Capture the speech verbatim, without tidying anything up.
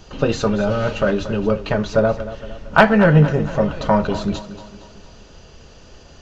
play some of that. I'm gonna try this new webcam setup. I haven't heard anything from Tonka since